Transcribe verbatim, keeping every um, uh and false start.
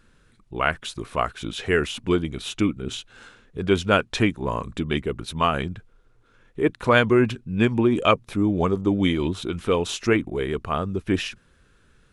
lacks the fox's hair-splitting astuteness, and does not take long to make up its mind. It clambered nimbly up through one of the wheels and fell straightway upon the fish.